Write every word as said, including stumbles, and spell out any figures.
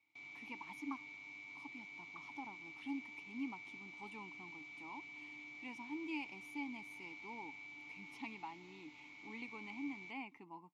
그게 마지막 컵이었다고 하더라고요. 그러니까 괜히 막 기분 더 좋은 그런 거 있죠. 그래서 한디의 에스엔에스에도 굉장히 많이 올리고는 했는데 그 머그